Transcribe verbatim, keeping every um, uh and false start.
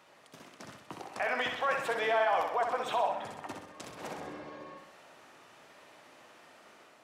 Enemy threats in the A O. Weapons hot.